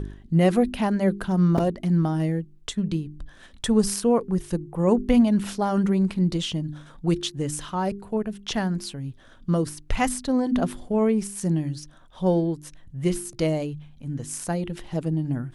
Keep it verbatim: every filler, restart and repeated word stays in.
Never can there come mud and mire too deep to assort with the groping and floundering condition which this high court of chancery, most pestilent of hoary sinners, holds this day in the sight of heaven and earth.